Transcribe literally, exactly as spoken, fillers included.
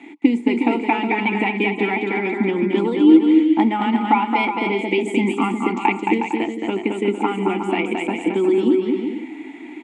who's the co-founder and executive director of Knowbility, a nonprofit that is based in Austin, Texas, that focuses on website accessibility.